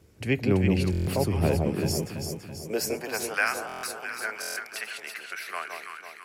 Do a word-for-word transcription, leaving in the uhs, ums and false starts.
Entwicklung nicht aufzuhalten ist, müssen wir das Lernen des Umgangs mit Technik beschleunigen.